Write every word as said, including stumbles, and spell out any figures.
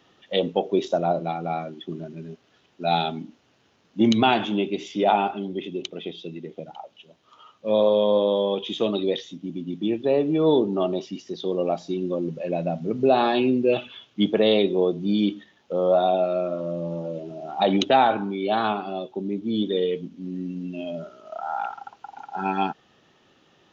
È un po' questa la, la, la, la, la, l'immagine che si ha invece del processo di referaggio. Uh, ci sono diversi tipi di peer review, non esiste solo la single e la double blind. Vi prego di uh, aiutarmi a, come dire, mh, a, a